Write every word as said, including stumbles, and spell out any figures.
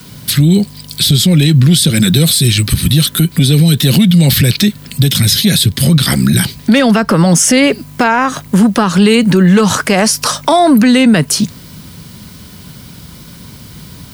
Flour, ce sont les Blues Serenaders et je peux vous dire que nous avons été rudement flattés d'être inscrits à ce programme-là. Mais on va commencer par vous parler de l'orchestre emblématique.